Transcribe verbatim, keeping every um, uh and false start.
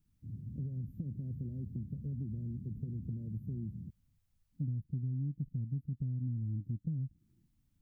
around self-isolation for everyone returning from overseas। Doctor ਜਈਏ ਇੱਕ ਸਾਦੇ ਸਰਕਾਰ ਨੇ ਐਲਾਨ ਕੀਤਾ